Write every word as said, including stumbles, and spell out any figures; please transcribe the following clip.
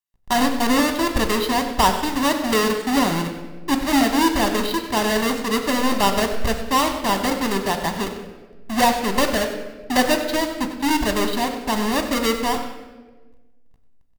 आणि अरुणाचल प्रदेशात पासीघाट लोअर इथे नवीन प्रादेशिक कार्यालय सुरू करण्याबाबत प्रस्ताव सादर केले जात आहे. यासोबतच लगतच्या सिक्कीम प्रदेशात चांगल्या सेवेचा